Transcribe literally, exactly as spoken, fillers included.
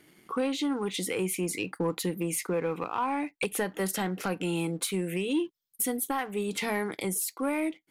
equation, which is A C is equal to V squared over R, except this time plugging in two V. Since that V term is squared,